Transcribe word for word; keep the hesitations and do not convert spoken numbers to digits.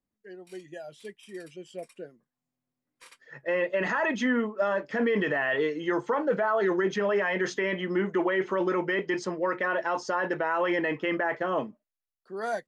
It'll be, yeah, six years this September. And, and how did you uh, come into that? You're from the Valley originally. I understand you moved away for a little bit, did some work out outside the Valley, and then came back home. Correct.